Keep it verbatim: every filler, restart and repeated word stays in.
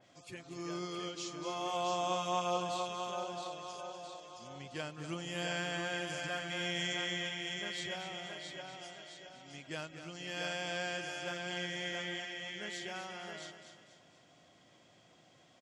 که گوشواش میگن روی زمین نشست، میگن روی زمین نشست.